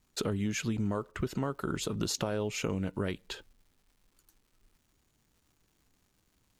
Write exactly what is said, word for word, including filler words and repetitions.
are usually marked with markers of the style shown at right.